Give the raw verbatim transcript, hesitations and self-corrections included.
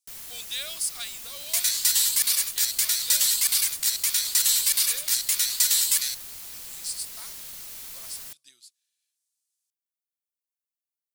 com Deus ainda hoje. Quer fazer? Isso está no coração de Deus.